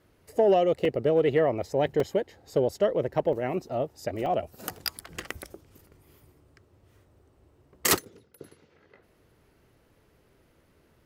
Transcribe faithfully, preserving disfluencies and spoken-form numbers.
Full auto capability here on the selector switch, so we'll start with a couple rounds of semi-auto.